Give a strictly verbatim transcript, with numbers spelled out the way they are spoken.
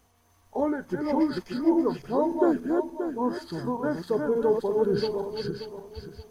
Ale te książki mówią prawdę? Aż co? Zapytał pan Ryszard.